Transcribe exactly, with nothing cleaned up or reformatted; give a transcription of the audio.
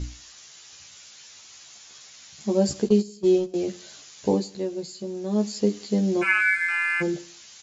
Воскресенье после восемнадцати ноль ноль.